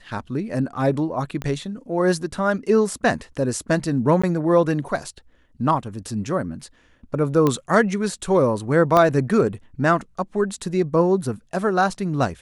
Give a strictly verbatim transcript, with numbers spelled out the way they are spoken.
haply an idle occupation, or is the time ill spent that is spent in roaming the world in quest, not of its enjoyments, but of those arduous toils whereby the good mount upwards to the abodes of everlasting life,